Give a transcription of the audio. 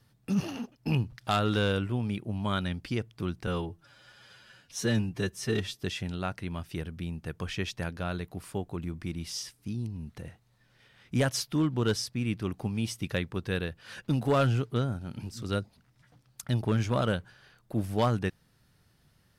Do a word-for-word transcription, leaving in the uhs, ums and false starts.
al lumii umane în pieptul tău se întețește și în lacrima fierbinte pășește agale cu focul iubirii sfinte. Ea-ți tulbură spiritul cu mistica-i putere, încoanjo- uh, înconjoară cu voal de